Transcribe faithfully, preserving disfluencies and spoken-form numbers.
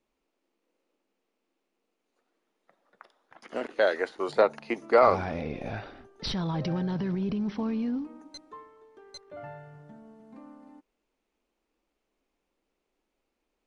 Okay, I guess we'll just have to keep going. I, uh... Shall I do another reading for you?